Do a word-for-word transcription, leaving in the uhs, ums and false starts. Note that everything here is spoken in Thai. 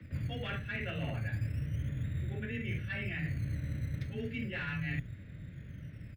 ก็วัดไข้ตลอดอ่ะกูไม่ได้มีไข้ไงกูกินยาไง